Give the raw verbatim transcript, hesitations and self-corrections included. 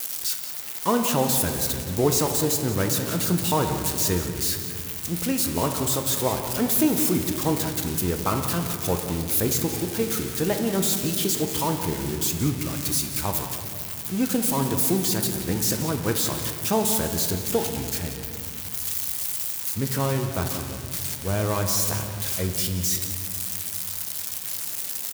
I'm Charles Featherstone, voice artist, narrator and compiler of the series. Please like or subscribe, and feel free to contact me via Bandcamp, Podbean, Facebook or Patreon to let me know speeches or time periods you'd like to see covered. You can find a full set of links at my website, charles featherstone dot U K. Mikhail Bakhtin, Where I Stand, eighteen sixty.